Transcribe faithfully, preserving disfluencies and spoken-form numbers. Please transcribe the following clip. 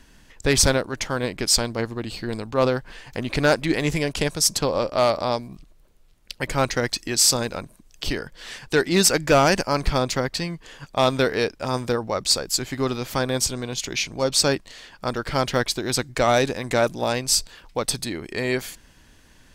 They sign it, return it, it gets signed by everybody here and their brother, and you cannot do anything on campus until a, a, um, a contract is signed on here. There is a guide on contracting on their it, on their website. So if you go to the Finance and Administration website, under contracts, there is a guide and guidelines what to do. If